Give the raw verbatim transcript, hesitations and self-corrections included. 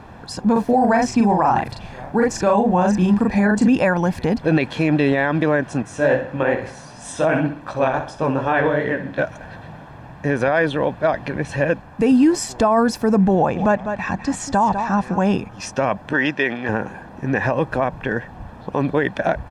before rescue arrived. Ritzko was being prepared to be airlifted. Then they came to the ambulance and said my son collapsed on the highway and uh, his eyes rolled back in his head. They used stars for the boy, but, but had to stop halfway. He stopped breathing uh, in the helicopter on the way back.